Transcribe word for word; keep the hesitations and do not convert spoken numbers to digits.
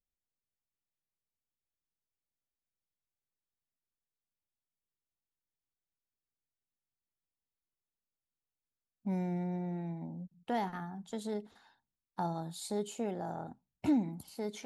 嗯，对啊，就是呃，失去了失去